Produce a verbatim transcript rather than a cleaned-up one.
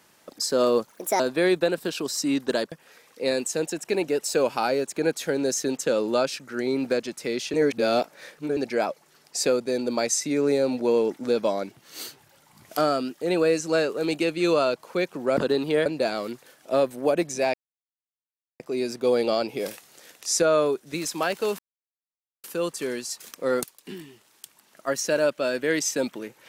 So exactly. A very beneficial seed that I, and since it's going to get so high, it's going to turn this into lush green vegetation in the drought. So then the mycelium will live on. Um, anyways, let, let me give you a quick run put in here rundown of what exactly is going on here. So these myco filters or are set up uh, very simply.